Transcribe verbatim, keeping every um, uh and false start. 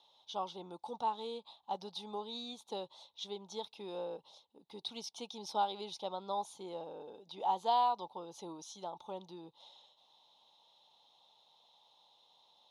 Genre, je vais me comparer à d'autres humoristes, heu, je vais me dire que, heu, que tous les succès qui me sont arrivés jusqu'à maintenant, c'est, heu, du hasard, donc heu, c'est aussi un problème de